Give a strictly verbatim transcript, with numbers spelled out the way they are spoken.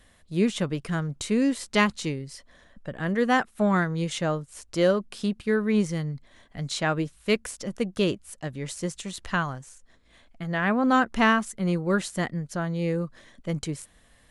You shall become two statues, but under that form you shall still keep your reason, and shall be fixed at the gates of your sister's palace. And I will not pass any worse sentence on you than to